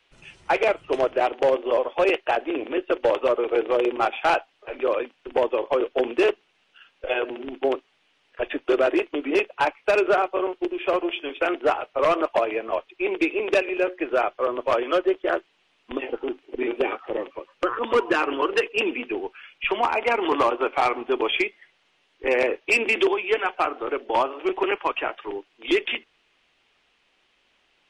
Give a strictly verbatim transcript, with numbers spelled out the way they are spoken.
اگر شما در بازارهای قدیم مثل بازار رضای مشهد یا بازارهای عمده تشریف ببرید میبینید اکثر زعفران فروش ها روش نوشتن زعفران قاینات. این به این دلیل است که زعفران قاینات یکی از محبوب‌ترین زعفران هاست. اما در مورد این ویدیو شما اگر ملاحظه فرموده باشید این ویدیو یه نفر داره باز میکنه پاکت رو، یکی